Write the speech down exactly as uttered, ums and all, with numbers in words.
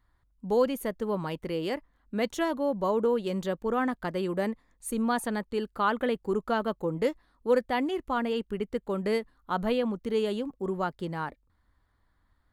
போதிசத்துவ மைத்ரேயர் மெட்ராகோ பௌடோ என்ற புராணக் கதையுடன் சிம்மாசனத்தில் கால்களைக் குறுக்காகக் கொண்டு ஒரு தண்ணீர் பானையைப் பிடித்துக்கொண்டு அபய முத்திரையையும் உருவாக்கினார்.